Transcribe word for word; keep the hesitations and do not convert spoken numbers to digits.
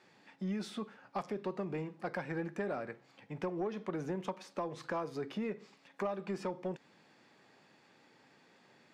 E isso afetou também a carreira literária. Então hoje, por exemplo, só para citar uns casos aqui, claro que esse é o ponto